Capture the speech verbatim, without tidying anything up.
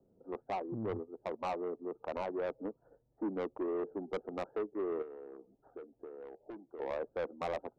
los sádicos, los desalmados, los canallas, ¿no? Sino que es un personaje que, frente o junto a estas malas acciones